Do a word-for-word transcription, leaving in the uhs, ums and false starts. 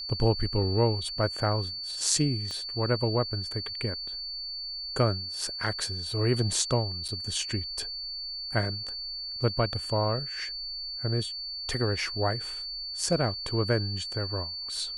The poor people rose by thousands, seized whatever weapons they could get, guns, axes, or even stones of the street, and, led by Defarge and his Tiggerish wife, set out to avenge their wrongs.